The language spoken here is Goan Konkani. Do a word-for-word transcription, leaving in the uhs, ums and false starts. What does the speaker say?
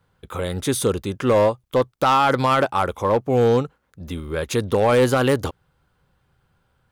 मेखळ्यांचे सर्तींतलो तो ताड माड आडखळो पळोवन दिव्याचे दोळे जाले धवळशे.